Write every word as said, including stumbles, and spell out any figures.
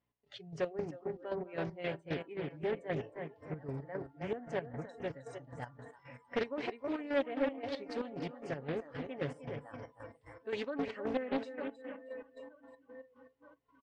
김정은 국방위원회 제일 위원장이 노동당 위원장으로 추려졌습니다. 그리고 핵보유에 대한 기존 입장을 확인했습니다. 또 이번 강요회를 추려